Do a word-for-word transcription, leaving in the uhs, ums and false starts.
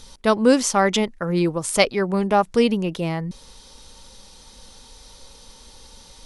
Don't move, Sergeant, or you will set your wound off bleeding again.